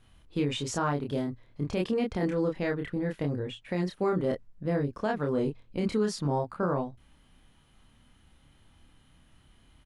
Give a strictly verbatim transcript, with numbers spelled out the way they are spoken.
Here she sighed again, and taking a tendril of hair between her fingers, transformed it, very cleverly, into a small curl.